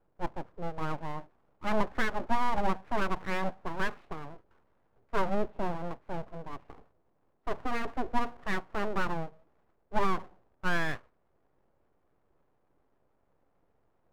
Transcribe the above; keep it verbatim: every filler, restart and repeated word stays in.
Meanwhile, on the probability of two other times the less than for reaching in the same condition. So can I predict how somebody with uh,